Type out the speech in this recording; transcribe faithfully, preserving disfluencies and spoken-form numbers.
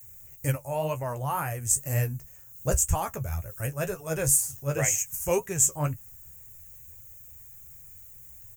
in all of our lives, and let's talk about it, right? Let it let us let right. us focus on